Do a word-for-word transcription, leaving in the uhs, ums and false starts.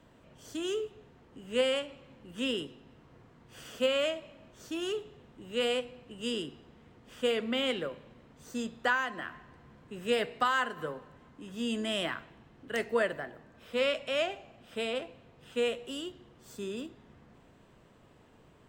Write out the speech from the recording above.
Χι, γε, γη. Χε, χι, γε, γη. Gemelo, gitana, guepardo, guinea. Recuérdalo. G, E, G, G, I, G.